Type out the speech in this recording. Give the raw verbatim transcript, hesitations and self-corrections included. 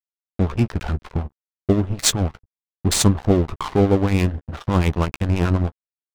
All he could hope for, all he sought, was some hole to crawl away in and hide like any animal.